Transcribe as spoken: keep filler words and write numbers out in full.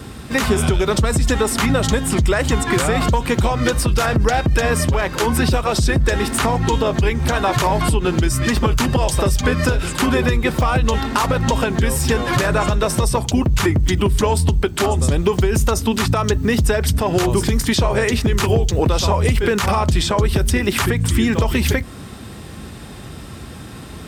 Historie, dann schmeiß ich dir das Wiener Schnitzel gleich ins Gesicht. Okay, kommen wir zu deinem Rap, der ist wack. Unsicherer Shit, der nichts taugt oder bringt. Keiner braucht so nen Mist, nicht mal du brauchst das. Bitte tu dir den Gefallen und arbeit noch ein bisschen mehr daran, dass das auch gut klingt, wie du flowst und betonst. Wenn du willst, dass du dich damit nicht selbst verholst. Du klingst wie schau her, ich nehm Drogen oder schau, ich bin Party. Schau, ich erzähl, ich fick viel, doch ich fick